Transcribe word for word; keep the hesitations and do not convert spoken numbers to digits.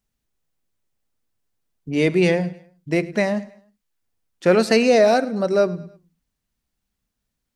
ये भी है, देखते हैं। चलो सही है यार, मतलब